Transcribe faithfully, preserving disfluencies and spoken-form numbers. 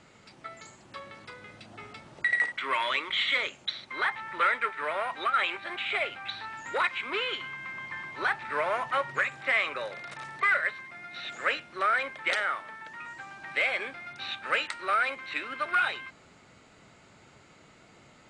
Drawing shapes. Let's learn to draw lines and shapes. Watch me. Let's draw a rectangle. First, straight line down. Then, straight line to the right.